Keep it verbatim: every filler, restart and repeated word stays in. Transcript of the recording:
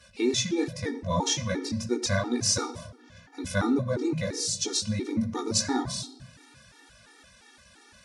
Here she left him while she went into the town itself, and found the wedding guests just leaving the brother's house.